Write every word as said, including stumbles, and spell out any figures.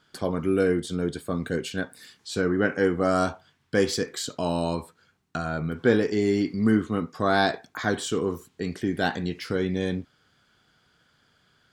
Tom had loads and loads of fun coaching it. So we went over basics of uh, mobility, movement prep, how to sort of include that in your training.